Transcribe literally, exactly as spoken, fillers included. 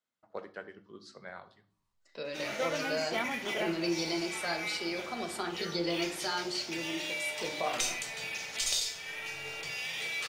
qualità di riproduzione audio. Böyle orada onların geleneksel bir şey yok ama sanki gelenekselmiş gibi bunu çok sık yaparlar.